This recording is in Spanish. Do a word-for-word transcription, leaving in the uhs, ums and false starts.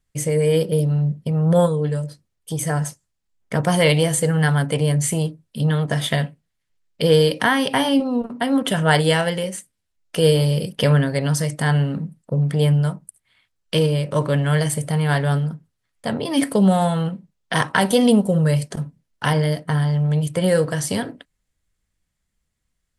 se dé en, en módulos, quizás. Capaz debería ser una materia en sí y no un taller. Eh, hay, hay, hay muchas variables que, que, bueno, que no se están cumpliendo eh, o que no las están evaluando. También es como, ¿a, a quién le incumbe esto? ¿Al, al Ministerio de Educación?